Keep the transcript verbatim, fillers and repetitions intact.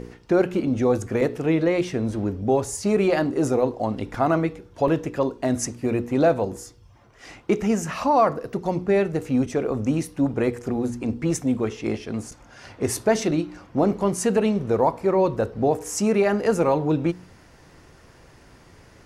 Turkey enjoys great relations with both Syria and Israel on economic, political, and security levels. It is hard to compare the future of these two breakthroughs in peace negotiations, especially when considering the rocky road that both Syria and Israel will be